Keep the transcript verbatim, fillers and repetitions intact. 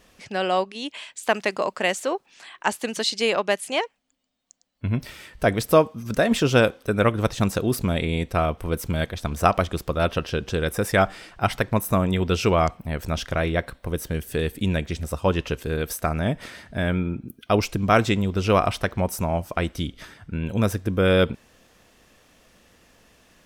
technologii z tamtego okresu, a z tym, co się dzieje obecnie? Mhm. Tak, wiesz co, wydaje mi się, że ten rok dwa tysiące ósmy i ta powiedzmy jakaś tam zapaść gospodarcza czy, czy recesja aż tak mocno nie uderzyła w nasz kraj, jak powiedzmy w, w inne gdzieś na zachodzie czy w, w Stany, a już tym bardziej nie uderzyła aż tak mocno w I T. U nas jak gdyby